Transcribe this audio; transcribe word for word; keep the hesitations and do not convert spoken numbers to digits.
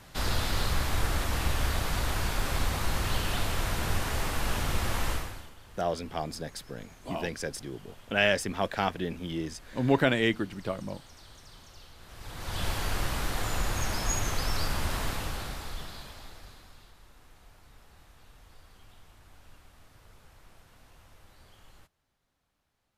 Thousand pounds next spring. He wow. thinks that's doable. And I asked him how confident he is. And what kind of acreage are we talking about?